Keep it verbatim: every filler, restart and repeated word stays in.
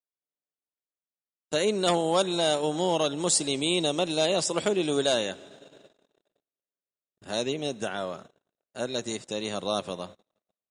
فإنه ولى أمور المسلمين من لا يصلح للولاية. هذه من الدعاوى التي يفتريها الرافضة